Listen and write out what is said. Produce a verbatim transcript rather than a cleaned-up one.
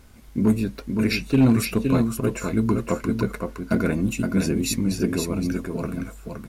будет решительно выступать против любых попыток ограничить независимость договорных органов.